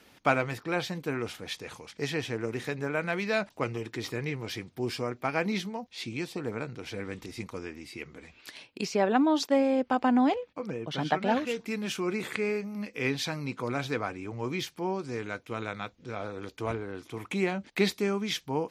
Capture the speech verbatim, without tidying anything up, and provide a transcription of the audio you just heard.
para mezclarse entre los festejos. Ese es el origen de la Navidad. Cuando el cristianismo se impuso al paganismo, siguió celebrándose el veinticinco de diciembre. ¿Y si hablamos de Papá Noel? Hombre, el ¿O Santa Claus? Tiene su origen en San Nicolás de Bari, un obispo de la actual, la actual Turquía, que este obispo